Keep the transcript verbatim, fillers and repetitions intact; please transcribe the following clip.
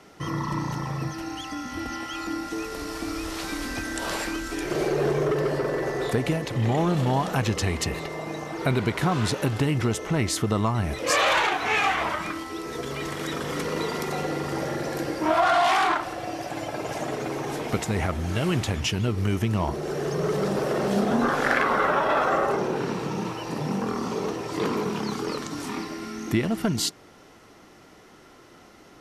They get more and more agitated, and it becomes a dangerous place for the lions. But they have no intention of moving on. The elephants